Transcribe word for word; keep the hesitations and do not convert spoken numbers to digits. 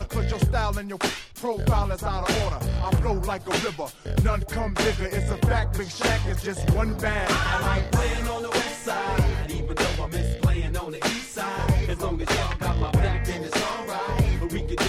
Cause your style and your profile is out of order. I flow like a river, none come bigger. It's a fact, Big Shaq is just one bag. I like playing on the west side, even though I miss playing on the east side. As long as y'all got my back, then it's alright. But we can do